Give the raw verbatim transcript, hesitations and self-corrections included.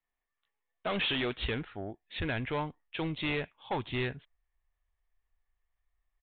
当时由前福、西南庄、中街、后街